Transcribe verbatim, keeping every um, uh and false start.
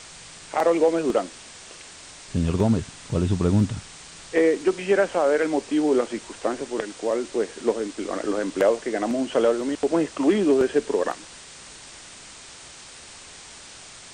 Harold Gómez Durán. Señor Gómez, ¿cuál es su pregunta? Eh, yo quisiera saber el motivo y las circunstancias por el cual pues los, emple los empleados que ganamos un salario mínimo somos excluidos de ese programa.